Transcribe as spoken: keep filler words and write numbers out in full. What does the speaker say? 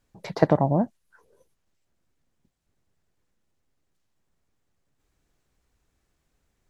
이렇게 되더라고요.